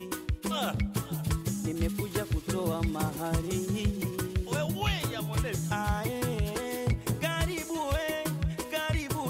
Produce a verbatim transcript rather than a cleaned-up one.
Nimekuja kutoa mahari. Wewe ya mwanesi. Ae, karibu we, karibu